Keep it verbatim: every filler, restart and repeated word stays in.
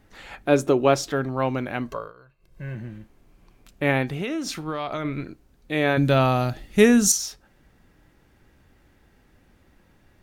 as the Western Roman Emperor. Mm-hmm. And his run and uh, his